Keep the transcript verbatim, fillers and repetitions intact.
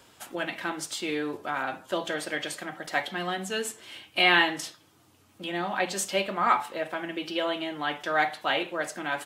when it comes to uh, filters that are just going to protect my lenses. And, you know, I just take them off if I'm going to be dealing in like direct light where it's going to